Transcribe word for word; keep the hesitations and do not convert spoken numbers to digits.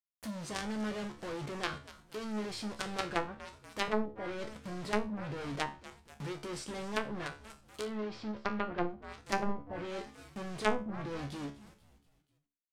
ꯇꯟꯖꯥꯅ ꯃꯔꯝ ꯑꯣꯏꯗꯨꯅ ꯏꯪ ꯂꯤꯁꯤꯡ ꯑꯃꯒ ꯇꯔꯥꯇꯔꯦꯠ ꯍꯨꯝꯗ꯭ꯔꯥꯍꯨꯝꯗꯣꯏꯗ ꯕ꯭ꯔꯤꯇꯤꯁ ꯂꯩꯉꯥꯛꯅ ꯏꯪ ꯂꯤꯁꯤꯡ ꯑꯃꯒ ꯇꯔꯥꯇꯔꯦꯠ ꯍꯨꯝꯗ꯭ꯔꯥꯍꯨꯝꯗꯣꯏꯒꯤ